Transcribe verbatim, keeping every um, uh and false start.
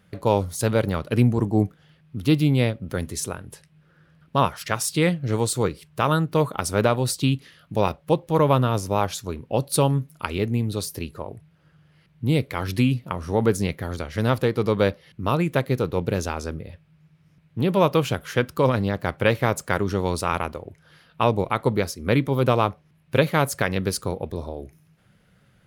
ako severne od Edinburgu, v dedine Brentisland. Mala šťastie, že vo svojich talentoch a zvedavosti bola podporovaná zvlášť svojim otcom a jedným zo strýkov. Nie každý, a už vôbec nie každá žena v tejto dobe, mali takéto dobré zázemie. Nebola to však všetko len nejaká prechádzka ružovou záhradou, alebo ako by asi Mary povedala, prechádzka nebeskou oblohou.